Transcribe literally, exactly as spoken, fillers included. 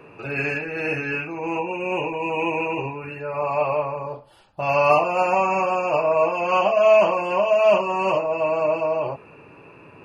Alleluia.